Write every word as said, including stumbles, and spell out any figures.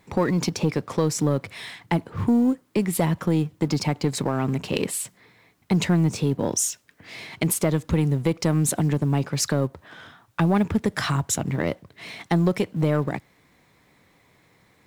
important to take a close look at who exactly the detectives were on the case and turn the tables. Instead of putting the victims under the microscope, I want to put the cops under it and look at their record.